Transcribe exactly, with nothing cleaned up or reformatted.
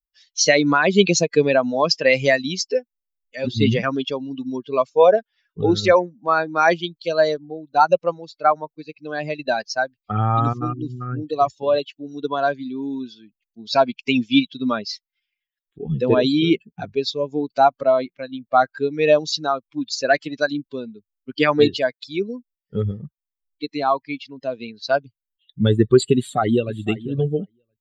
se a imagem que essa câmera mostra é realista, é, ou uhum. seja, realmente é um mundo morto lá fora, uhum. ou se é uma imagem que ela é moldada pra mostrar uma coisa que não é a realidade, sabe? Ah, e no fundo, no mundo lá fora é tipo um mundo maravilhoso, tipo, sabe? Que tem vida e tudo mais. Porra, então aí a pessoa voltar pra, pra limpar a câmera é um sinal, putz, será que ele tá limpando? Porque realmente é, é aquilo, uhum. porque tem algo que a gente não tá vendo, sabe? Mas depois que ele saía lá de dentro, ele não voltou.